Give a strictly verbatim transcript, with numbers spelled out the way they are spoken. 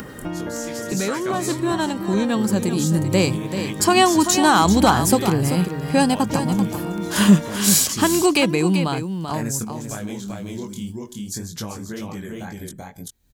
매운맛을 표현하는 고유명사들이 있는데 청양고추는 아무도 안 썼길래 표현해봤다고 합니다. 한국의 매운맛.